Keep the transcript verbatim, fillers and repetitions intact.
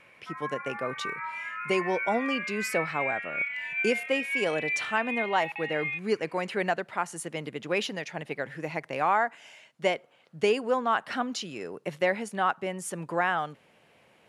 people that they go to. They will only do so, however, if they feel at a time in their life where they're really they're going through another process of individuation, they're trying to figure out who the heck they are, that they will not come to you if there has not been some ground.